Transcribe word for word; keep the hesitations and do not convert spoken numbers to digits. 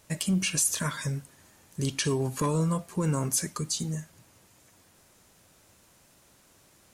Takim przestrachem liczył wolno płynące godziny.